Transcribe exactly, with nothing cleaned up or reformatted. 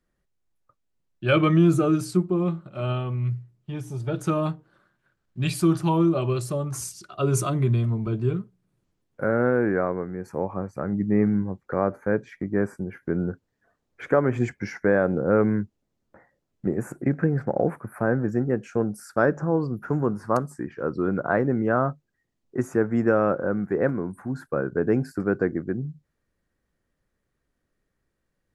Ja, bei mir ist alles super. Ähm, hier ist das Wetter nicht so toll, aber sonst alles angenehm. Und bei dir? Äh, ja, bei mir ist auch alles angenehm. Hab gerade fertig gegessen. Ich bin, ich kann mich nicht beschweren. Ähm, mir ist übrigens mal aufgefallen, wir sind jetzt schon zwanzig fünfundzwanzig. Also in einem Jahr ist ja wieder ähm, W M im Fußball. Wer denkst du, wird da gewinnen?